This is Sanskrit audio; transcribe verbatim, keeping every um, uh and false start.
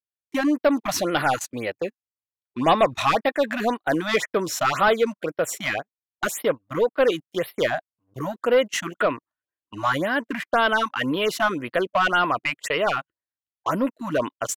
अत्यन्तं प्रसन्नः अस्मि यत् मम भाटकगृहम् अन्वेष्टुं साहाय्यं कृतस्य अस्य ब्रोकर् इत्यस्य ब्रोकरेज् शुल्कं मया दृष्टानाम् अन्येषां विकल्पानाम् अपेक्षया अनुकूलम् अस्ति।